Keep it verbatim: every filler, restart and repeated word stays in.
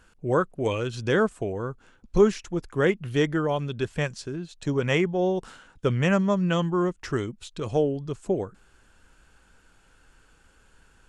Work was, therefore, pushed with great vigor on the defenses to enable the minimum number of troops to hold the fort.